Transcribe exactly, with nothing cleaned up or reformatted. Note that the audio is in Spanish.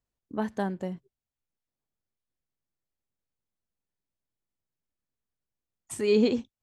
bastante. Sí.